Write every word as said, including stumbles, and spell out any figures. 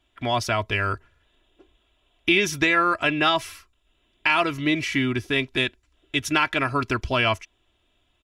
Moss out there. Is there enough out of Minshew to think that it's not going to hurt their playoff?